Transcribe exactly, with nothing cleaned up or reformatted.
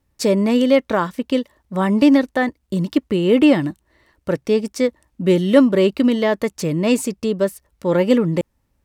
ചെന്നൈയിലെ ട്രാഫിക്കിൽ വണ്ടി നിർത്താൻ എനിക്ക് പേടിയാണ്, പ്രത്യേകിച്ച് ബെല്ലും ബ്രേക്കുമില്ലാത്ത ചെന്നൈ സിറ്റി ബസ് പുറകിൽ ഉണ്ടെ.